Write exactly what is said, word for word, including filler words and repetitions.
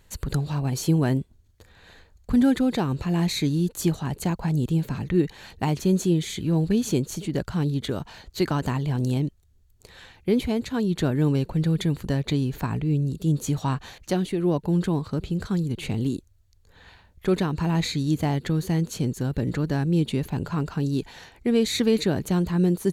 普通话晚新闻。昆州州长帕拉什伊计划加快拟定法律来监禁使用危险器具的抗议者，最高达两年。人权倡议者认为，昆州政府的这一法律拟定计划将削弱公众和平抗议的权利。州长帕拉什伊在周三谴责本周的灭绝反抗抗议，认为示威者将他们自